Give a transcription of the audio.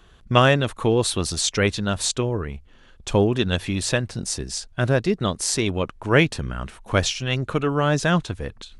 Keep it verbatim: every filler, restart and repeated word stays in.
Mine, of course, was a straight enough story, told in a few sentences, and I did not see what great amount of questioning could arise out of it.